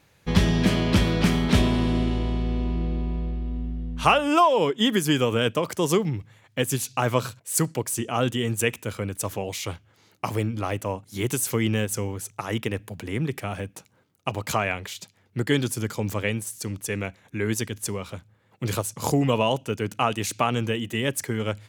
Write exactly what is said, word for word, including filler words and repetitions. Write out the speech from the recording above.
Hallo, ich bin's wieder, der Doktor Summ. Es ist einfach super gewesen, all die Insekten zu erforschen. Auch wenn leider jedes von ihnen so ein eigenes Problem hat. Aber keine Angst, wir gehen zu der Konferenz, um zusammen Lösungen zu suchen. Und ich kann es kaum erwarten, dort all die spannenden Ideen zu hören,